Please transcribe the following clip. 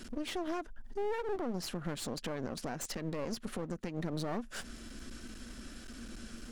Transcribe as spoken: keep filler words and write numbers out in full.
We shall have numberless rehearsals during those last ten days before the thing comes off.